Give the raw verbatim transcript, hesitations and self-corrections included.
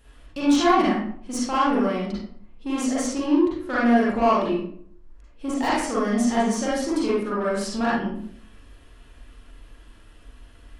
In China, his fatherland, he is esteemed for another quality, his excellence as a substitute for roast mutton.